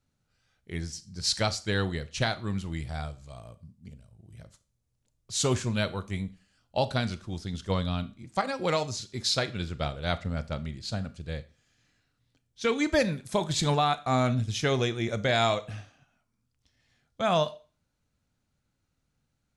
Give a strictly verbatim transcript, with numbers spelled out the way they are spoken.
is discussed there. We have chat rooms. We have, uh, you know, we have social networking, all kinds of cool things going on. Find out what all this excitement is about at aftermath dot media. Sign up today. So we've been focusing a lot on the show lately about, well,